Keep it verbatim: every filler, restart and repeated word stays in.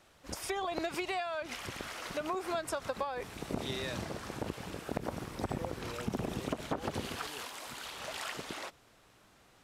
feel in the video the movements of the boat. Yeah.